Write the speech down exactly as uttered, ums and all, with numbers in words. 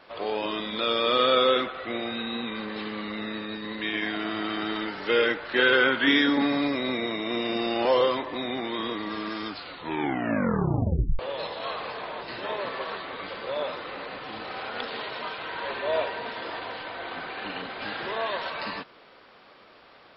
خلقناكم من ذكر وأنثى